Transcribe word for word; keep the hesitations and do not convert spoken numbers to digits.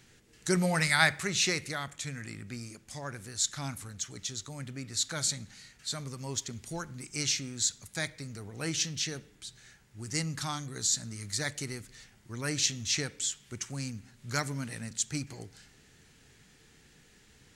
Good morning. I appreciate the opportunity to be a part of this conference, which is going to be discussing some of the most important issues affecting the relationships within Congress and the executive, relationships between government and its people,